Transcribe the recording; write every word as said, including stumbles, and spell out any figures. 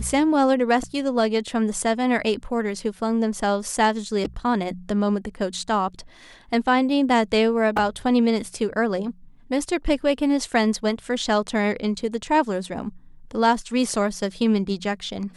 Sam Weller to rescue the luggage from the seven or eight porters who flung themselves savagely upon it the moment the coach stopped, and finding that they were about twenty minutes too early, Mister Pickwick and his friends went for shelter into the traveler's room, the last resource of human dejection.